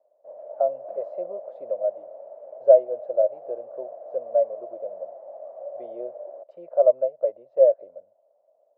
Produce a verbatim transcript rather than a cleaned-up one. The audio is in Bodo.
आं एसेबो खुसि नङा दि जाय ओनसोलारि दोरोंखौ जों नायनो लुबैदोंमोन बेयो थि खालामनाय बायदि जायाखैमोन।